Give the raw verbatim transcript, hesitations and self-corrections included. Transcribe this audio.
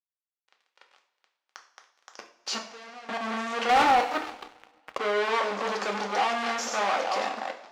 Чемпионат мира по великобритании, Словакия.